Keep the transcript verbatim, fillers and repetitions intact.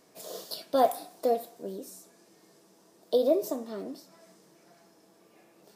But there's Reese, Aiden sometimes,